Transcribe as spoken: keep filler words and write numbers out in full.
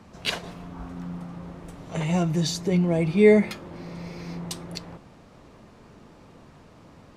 I have this thing right here.